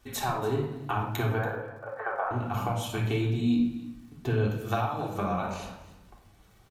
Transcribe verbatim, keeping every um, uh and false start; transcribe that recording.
talu ar gyfer y cyfan achos fe gei di dy ddal fel arall.